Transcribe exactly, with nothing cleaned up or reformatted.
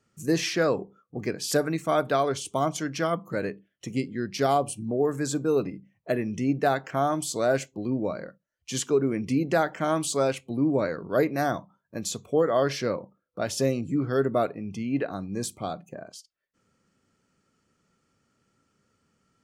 This show will get a seventy-five dollars sponsored job credit to get your jobs more visibility at Indeed.com slash Blue Wire. Just go to Indeed.com slash Blue Wire right now and support our show by saying you heard about Indeed on this podcast.